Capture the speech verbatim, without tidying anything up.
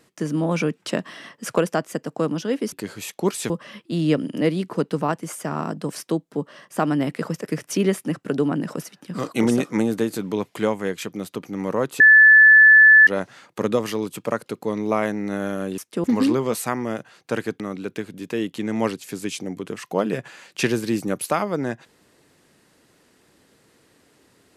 зможуть скористатися такою можливістю якихось курсів і рік готуватися до вступу саме на якихось таких цілісних, продуманих освітніх ну, курсах. І мені, мені здається, було б кльово, якщо б в наступному році вже продовжили цю практику онлайн, можливо, саме таргетно для тих дітей, які не можуть фізично бути в школі через різні обставини.